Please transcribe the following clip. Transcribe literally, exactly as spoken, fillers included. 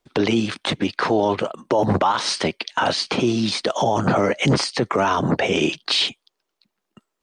believed to be called Bombastic, as teased on her Instagram page.